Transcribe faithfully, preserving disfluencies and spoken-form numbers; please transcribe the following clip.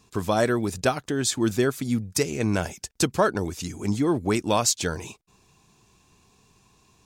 Provider with doctors who are there for you day and night to partner with you in your weight loss journey.